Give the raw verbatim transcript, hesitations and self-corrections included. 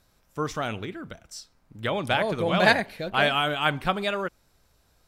first round leader bets. Going back oh, to the well. Back. Okay. I, I, I'm coming at a